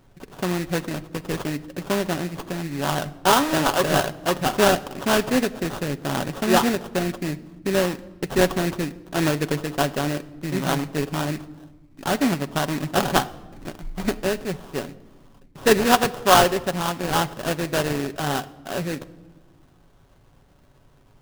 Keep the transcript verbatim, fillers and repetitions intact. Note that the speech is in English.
someone taking us vacation, as long as I understand why. Ah, okay, uh, okay. So, so I did appreciate that. If someone yeah. can explain to me, you know, if you're trying to, I know the because I've done it, you know, obviously time, I don't have a problem with that. Okay. Interesting. So do you have a try this at Harvard? Ask everybody, uh, every,